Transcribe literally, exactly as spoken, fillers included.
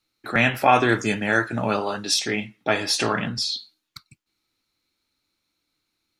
"grandfather of the American oil industry" by historians.